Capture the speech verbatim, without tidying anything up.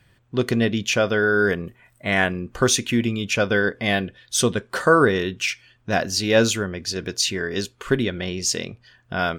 looking at each other and and persecuting each other. And so the courage that Zeezrom exhibits here is pretty amazing. Um,